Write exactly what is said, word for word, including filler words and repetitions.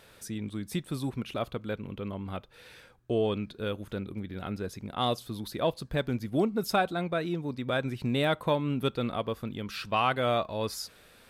sie einen Suizidversuch mit Schlaftabletten unternommen hat. Und äh, ruft dann irgendwie den ansässigen Arzt, versucht sie aufzupäppeln. Sie wohnt eine Zeit lang bei ihm, wo die beiden sich näher kommen, wird dann aber von ihrem Schwager aus